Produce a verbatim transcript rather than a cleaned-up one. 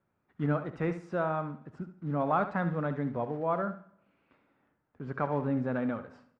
You know, it tastes, um, it's, you know, a lot of times when I drink bubble water, there's a couple of things that I notice.